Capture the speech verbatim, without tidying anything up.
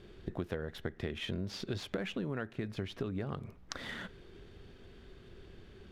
with our expectations, especially when our kids are still young.